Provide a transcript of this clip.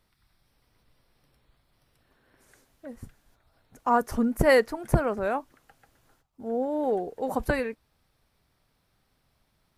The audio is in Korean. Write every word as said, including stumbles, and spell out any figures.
아, 전체 통틀어서요? 오, 오, 갑자기, 이렇게-